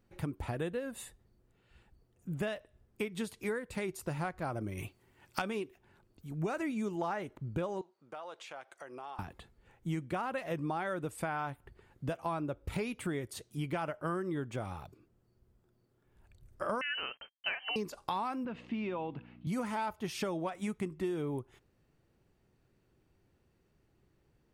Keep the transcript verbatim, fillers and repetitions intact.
competitive that it just irritates the heck out of me. I mean, whether you like Bill Belichick or not, you got to admire the fact that on the Patriots, you got to earn your job. Earn means on the field, you have to show what you can do.